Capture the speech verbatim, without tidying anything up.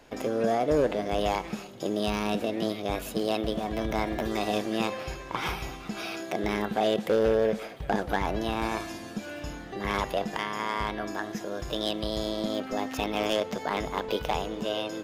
Tuh, aduh udah kayak ini aja nih, kasihan digantung-gantung lehernya. Ah, kenapa itu bapaknya? Maaf ya Pak, numpang syuting ini buat channel YouTube Abika Enjen.